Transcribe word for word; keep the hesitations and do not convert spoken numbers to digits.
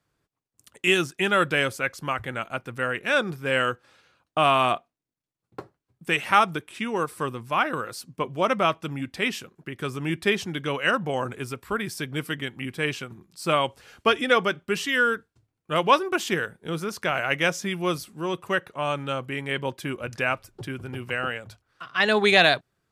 is in our Deus Ex Machina at the very end there, uh, they had the cure for the virus, but what about the mutation? Because the mutation to go airborne is a pretty significant mutation. So, but, you know, but Bashir, no, it wasn't Bashir. It was this guy. I guess he was real quick on uh, being able to adapt to the new variant. I know we got to